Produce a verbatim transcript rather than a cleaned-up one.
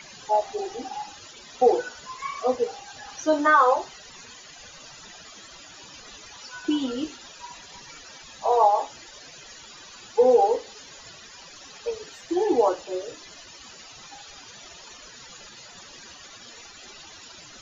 that will be four. Okay, so now speed of boat in still water